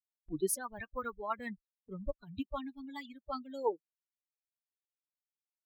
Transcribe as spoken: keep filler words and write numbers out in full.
புதுசா வரப்போற வார்டன் ரொம்ப கண்டிப்பானவங்களா இருப்பாங்களோ?